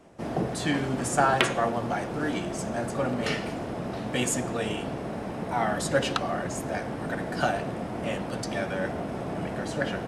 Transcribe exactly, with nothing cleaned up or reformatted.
to the sides of our one by threes, and that's going to make basically our stretcher bars that we're going to cut and put together and make our stretcher.